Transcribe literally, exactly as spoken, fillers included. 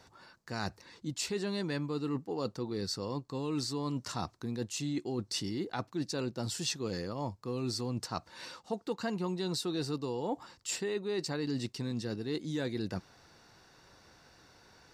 갓. 이 최정의 멤버들을 뽑았다고 해서 Girls on Top, 그러니까 지 오 티, 앞글자를 딴 수식어예요. Girls on Top. 혹독한 경쟁 속에서도 최고의 자리를 지키는 자들의 이야기를 담